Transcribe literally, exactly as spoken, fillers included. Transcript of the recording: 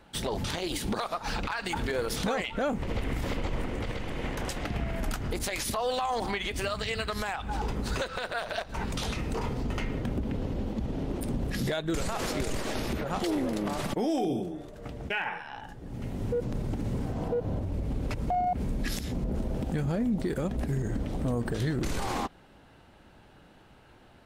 slow pace, bro. I need to be able to sprint. No, no. It takes so long for me to get to the other end of the map. You gotta do the hop skill. The hop skill. Ooh. Ah. Yo, how do you get up here? Oh, okay, here we go.